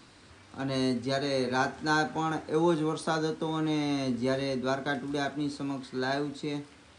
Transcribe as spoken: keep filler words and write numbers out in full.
અને જ્યારે રાતના પણ એવો જ વરસાદ હતો અને જ્યારે દ્વારકા ટુડે આપની સમક્ષ લાઈવ છે